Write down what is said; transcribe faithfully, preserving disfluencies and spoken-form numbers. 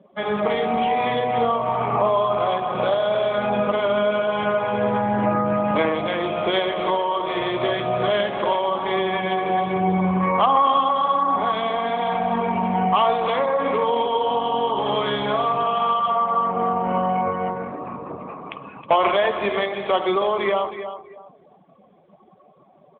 O Re di immensa gloria,